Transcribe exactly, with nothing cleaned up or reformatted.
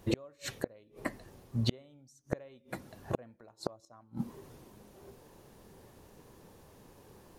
George Craig. James Craig reemplazó a Sam.